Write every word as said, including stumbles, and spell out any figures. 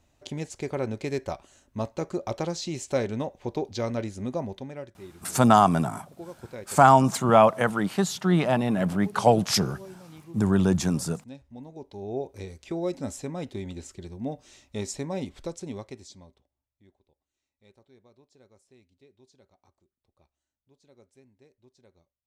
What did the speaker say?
決めつけから抜け出た全く新しいスタイルのフォトジャーナリズムが求められている。Phenomena found throughout every history and in every culture. The religions of 物事を、えー、境界というのは狭いという意味ですけれども、えー、狭いふたつに分けてしまうということ、えー、例えばどちらが正義でどちらが悪とか、どちらが善でどちらが